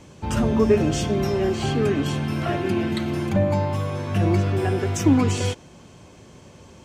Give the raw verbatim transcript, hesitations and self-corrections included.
천구백이십육 년 시월 이십팔 일 경상남도 충무시